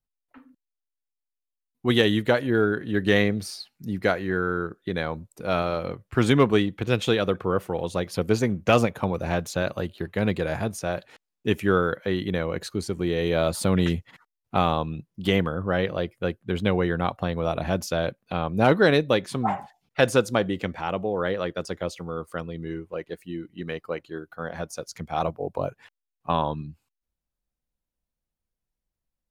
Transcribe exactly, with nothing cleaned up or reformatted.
Well, yeah, you've got your your games, you've got your, you know, uh, presumably potentially other peripherals. Like, so if this thing doesn't come with a headset, like you're gonna get a headset if you're a, you know, exclusively a uh, Sony um gamer, right? Like, like there's no way you're not playing without a headset. Um, now, granted, like some headsets might be compatible, right? Like that's a customer friendly move. Like if you you make like your current headsets compatible, but um